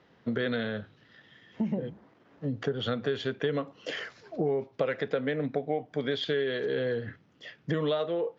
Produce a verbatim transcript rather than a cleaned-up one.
Bene, eh, interesante ese tema. O para que también un poco pudiese, eh, de un lado,